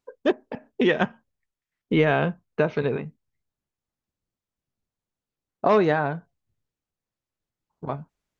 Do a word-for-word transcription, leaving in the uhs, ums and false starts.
Yeah. Yeah, definitely. Oh yeah. Wow.